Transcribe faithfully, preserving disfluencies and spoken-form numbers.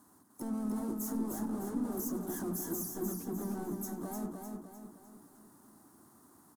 There were lights in some windows of the houses for the people who went to bed.